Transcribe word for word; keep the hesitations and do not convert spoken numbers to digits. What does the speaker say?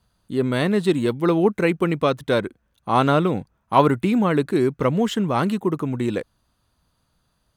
என் manager எவ்வளவோ try பண்ணி பாத்துட்டாரு, ஆனாலும் அவரு டீம் ஆளுக்கு பிரமோஷன் வாங்கிக் கொடுக்க முடியல.